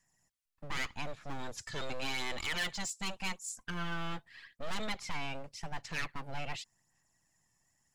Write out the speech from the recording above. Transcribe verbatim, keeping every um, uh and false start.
that influence coming in. And I just think it's uh, limiting to the type of leadership